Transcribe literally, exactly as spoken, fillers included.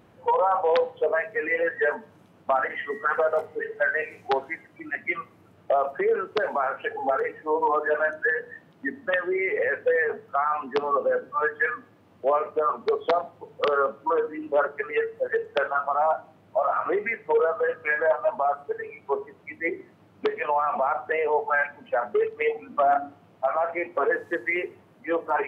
थोड़ा बहुत समय के लिए जब बारिश रुका था तब कुछ करने की कोशिश की, लेकिन फिर से बारिश बारिश शुरू हो जाने से जितने भी ऐसे काम जो रेस्टोरेशन वर्क जो सब पूरे दिन भर के लिए स्थगित करना पड़ा। और अभी भी थोड़ा देर पहले हमें बात करने की कोशिश की थी, लेकिन वहाँ बात नहीं हो पाया, कुछ अपडेट नहीं मिल पाया। हालांकि परिस्थिति जो